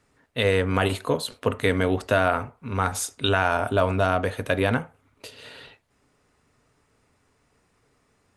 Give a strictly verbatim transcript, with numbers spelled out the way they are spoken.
eh, mariscos, porque me gusta más la, la onda vegetariana.